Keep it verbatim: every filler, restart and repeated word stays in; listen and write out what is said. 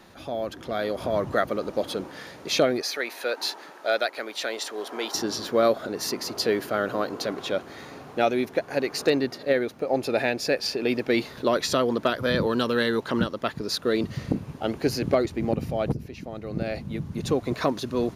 hard clay or hard gravel at the bottom. It's showing it's three foot. Uh, that can be changed towards meters as well, and it's sixty-two Fahrenheit in temperature. Now that we've had extended aerials put onto the handsets, it'll either be like so on the back there, or another aerial coming out the back of the screen. And because the boat's been modified to the fish finder on there, you, you're talking comfortable